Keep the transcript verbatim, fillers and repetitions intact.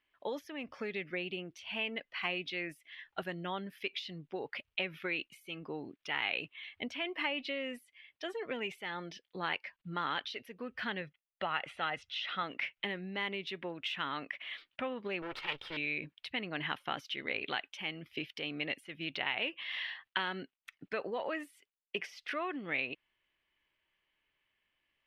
also included reading ten pages of a non-fiction book every single day. And ten pages doesn't really sound like much. It's a good kind of bite-sized chunk and a manageable chunk. Probably will take you, depending on how fast you read, like ten, fifteen minutes of your day. Um, but what was extraordinary